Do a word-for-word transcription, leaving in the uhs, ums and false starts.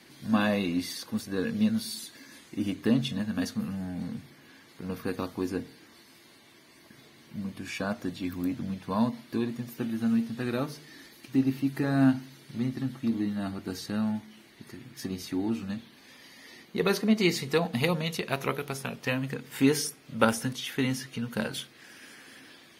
mais considera menos irritante, né? Mais um, para não ficar aquela coisa muito chata de ruído muito alto. Então ele tenta estabilizar no oitenta graus, que daí ele fica bem tranquilo ali na rotação, silencioso, né? E é basicamente isso. Então realmente a troca de capacitor térmica fez bastante diferença aqui no caso.